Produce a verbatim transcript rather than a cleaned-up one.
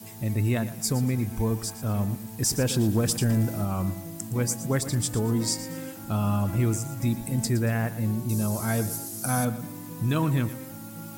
and he had so many books, um, especially Western um, West, Western stories. Um, he was deep into that, and you know, I've I've known him